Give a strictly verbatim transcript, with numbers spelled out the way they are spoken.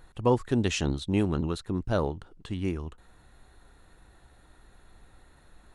To both conditions Newman was compelled to yield.